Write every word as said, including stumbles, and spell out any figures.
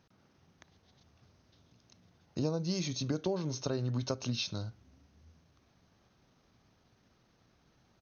Я надеюсь, у тебя тоже настроение будет отличное.